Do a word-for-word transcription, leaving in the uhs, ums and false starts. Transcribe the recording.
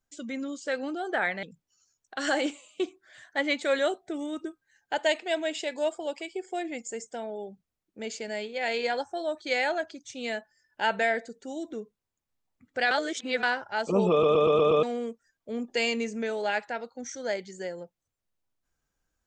subir no segundo andar, né? Aí a gente olhou tudo. Até que minha mãe chegou e falou: O que que foi, gente? Vocês estão mexendo aí? Aí ela falou que ela que tinha aberto tudo pra ela levar as roupas. Aham. Um, um tênis meu lá que tava com chulé, diz ela.